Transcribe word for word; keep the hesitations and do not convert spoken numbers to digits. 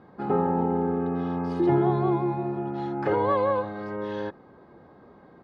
Stone cold.